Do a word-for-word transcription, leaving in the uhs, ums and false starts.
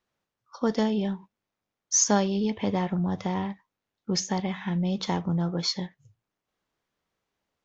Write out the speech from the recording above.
خدایا سایه پدر و مادر رو سر همه جوونا باشه